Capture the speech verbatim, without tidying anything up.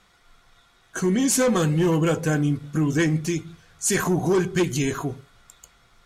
Con esa maniobra tan imprudente se jugó el pellejo.